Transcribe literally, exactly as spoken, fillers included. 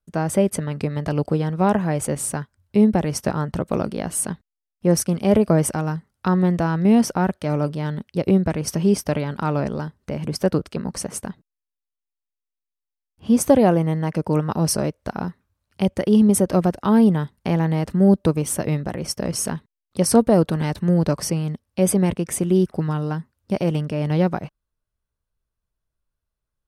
tuhatyhdeksänsataaseitsemänkymmentälukujen varhaisessa ympäristöantropologiassa, joskin erikoisala ammentaa myös arkeologian ja ympäristöhistorian aloilla tehdystä tutkimuksesta. Historiallinen näkökulma osoittaa, että ihmiset ovat aina eläneet muuttuvissa ympäristöissä ja sopeutuneet muutoksiin esimerkiksi liikkumalla ja elinkeinoja vaihtamalla.